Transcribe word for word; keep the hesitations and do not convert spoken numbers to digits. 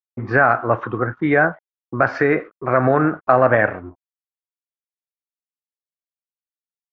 realitzar la fotografia va ser Ramon Alabern.